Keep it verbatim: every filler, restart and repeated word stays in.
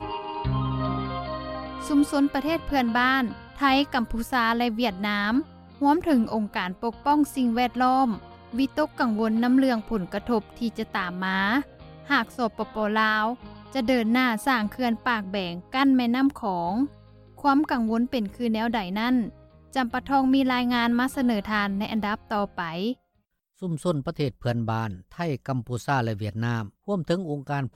ชุมชนประเทศเพื่อนบ้านไทยกัมพูชาและเวียดนามรวมถึงองค์การปกป้องสิ่งแวดล้อมวิตกกังวลน้ำเรื่องผลกระทบที่จะตามมาหากสปป.ลาวจะเดินหน้าสร้างเขื่อนปากแบ่งกั้นแม่น้ำของความกังวลเป็นคือแนวใดนั่นจำปาทองมีรายงานมาเสนอทานในอันดับต่อไปซุ่มชนประเทศเพื่อนบ้านไทยกัมพูชาและเวียดนามรวมถึงองค์การ